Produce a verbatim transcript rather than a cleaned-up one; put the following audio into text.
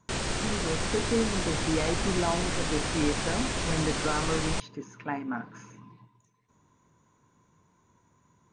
He was sitting in the V I P lounge of the theatre when the drama reached its climax.